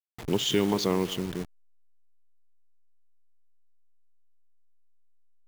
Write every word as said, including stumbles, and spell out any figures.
نص يوم مثلا نص يوم كده.